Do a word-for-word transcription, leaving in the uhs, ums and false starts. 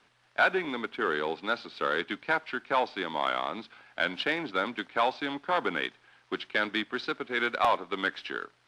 adding the materials necessary to capture calcium ions and change them to calcium carbonate, which can be precipitated out of the mixture.